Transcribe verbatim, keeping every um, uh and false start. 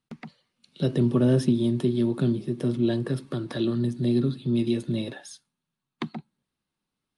La temporada siguiente llevó camisetas blancas, pantalones negros y medias negras.